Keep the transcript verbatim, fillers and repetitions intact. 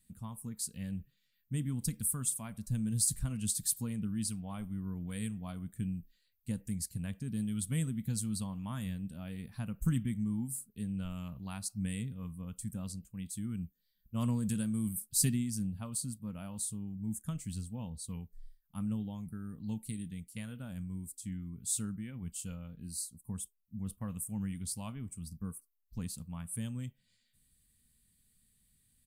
conflicts, and maybe we'll take the first five to ten minutes to kind of just explain the reason why we were away and why we couldn't get things connected. And it was mainly because it was on my end. I had a pretty big move in uh, last May of uh, two thousand twenty-two, and not only did I move cities and houses, but I also moved countries as well. So I'm no longer located in Canada. I moved to Serbia, which uh, is, of course, was part of the former Yugoslavia, which was the birthplace of my family.